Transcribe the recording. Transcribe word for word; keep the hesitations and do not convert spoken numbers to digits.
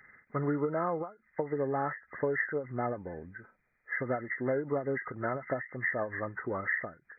When we were now right over the last cloister of Malebolge, so that its lay brothers could manifest themselves unto our sight,